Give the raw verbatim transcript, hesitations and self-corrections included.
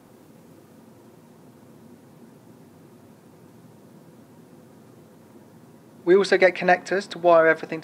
We also get connectors to wire everything